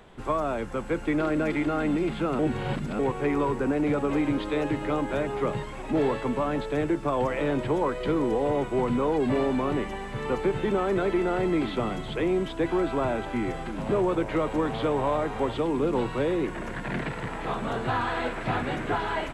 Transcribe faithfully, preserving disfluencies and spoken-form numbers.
Five, the fifty-nine ninety-nine Nissan. More payload than any other leading standard compact truck. More combined standard power and torque, too, all for no more money. The fifty-nine ninety-nine Nissan, same sticker as last year. No other truck works so hard for so little pay. Come alive, come and drive.